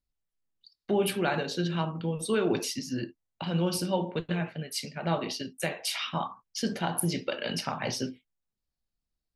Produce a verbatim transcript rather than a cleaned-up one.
播出来的是差不多，所以我其实很多时候不太分得清他到底是在唱，是他自己本人唱还是